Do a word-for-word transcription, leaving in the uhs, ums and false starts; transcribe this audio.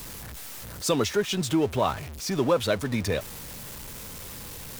Some restrictions do apply. See the website for details.